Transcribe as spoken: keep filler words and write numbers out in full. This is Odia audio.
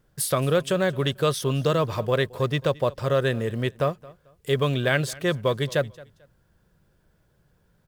ସଂରଚନାଗୁଡ଼ିକ ସୁନ୍ଦର ଭାବରେ ଖୋଦିତ ପଥରରେ ନିର୍ମିତ ଏବଂ ଲ୍ୟାଣ୍ଡସ୍କେପ୍ ବଗିଚା